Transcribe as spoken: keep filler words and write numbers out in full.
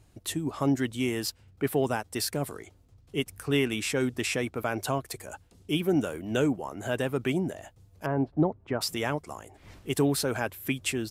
two hundred years before that discovery. It clearly showed the shape of Antarctica, even though no one had ever been there. And not just the outline. It also had features